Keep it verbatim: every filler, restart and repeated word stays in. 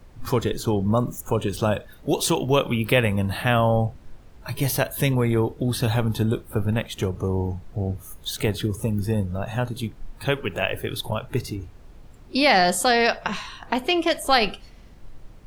projects or month projects, like what sort of work were you getting, and how, I guess that thing where you're also having to look for the next job or or schedule things in, like how did you cope with that if it was quite bitty? Yeah, so I think it's like